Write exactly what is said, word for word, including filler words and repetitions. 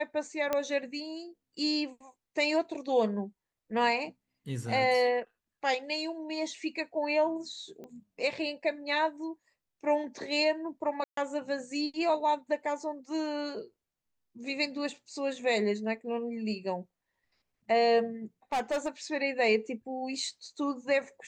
passear ao jardim e tem outro dono, não é? Exato. Uh, pá, nem um mês fica com eles, é reencaminhado para um terreno, para uma casa vazia, ao lado da casa onde vivem duas pessoas velhas, não é? Que não lhe ligam. Um, pá, estás a perceber a ideia? Tipo, isto tudo deve